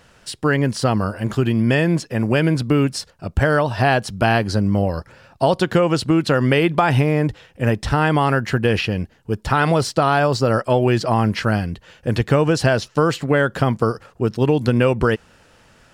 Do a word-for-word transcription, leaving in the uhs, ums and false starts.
spring and summer, including men's and women's boots, apparel, hats, bags, and more. Alta-Covas boots are made by hand in a time-honored tradition with timeless styles that are always on trend. And Tecovas has first wear comfort with little to no break.